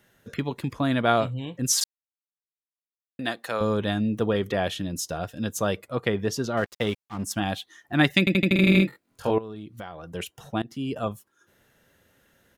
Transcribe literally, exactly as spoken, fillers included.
people complain about mm-hmm. in netcode and the wave dashing and stuff, and it's like, okay, this is our take on Smash, and I think totally valid. There's plenty of